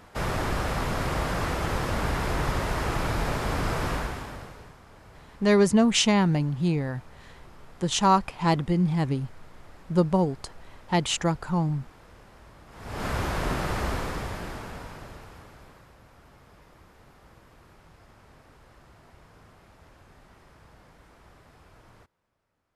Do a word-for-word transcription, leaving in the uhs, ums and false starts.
There was no shamming here. The shock had been heavy. The bolt had struck home.